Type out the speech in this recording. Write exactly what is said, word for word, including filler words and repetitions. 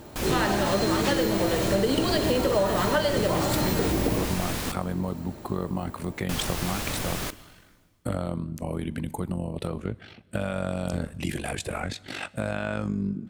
아니면 얼음 안 갈리는 걸로 해니까. 근데 이분은 개인적으로 얼음 안 갈리는 게 맛있어요. Gaan we een mooi boek uh, maken voor GameStop, maak is dat. Um, waar jullie binnenkort nog wel wat over. Uh, lieve luisteraars. Um,